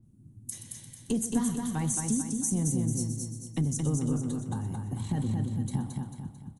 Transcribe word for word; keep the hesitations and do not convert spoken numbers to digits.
It's backed by steep sand dunes and is overlooked by the Headland Hotel.